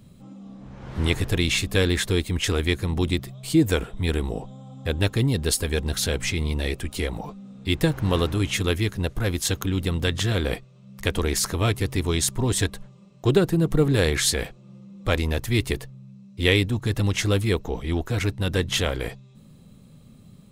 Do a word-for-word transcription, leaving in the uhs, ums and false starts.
Некоторые считали, что этим человеком будет Хидр, мир ему, однако нет достоверных сообщений на эту тему. Итак, молодой человек направится к людям Даджаля, которые схватят его и спросят: «Куда ты направляешься?» Парень ответит: «Я иду к этому человеку», и укажет на Даджаля.